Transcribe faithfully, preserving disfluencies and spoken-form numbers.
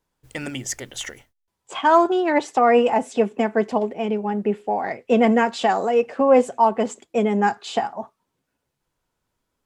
in the music industry. Tell me your story as you've never told anyone before, in a nutshell. Like, who is August in a nutshell?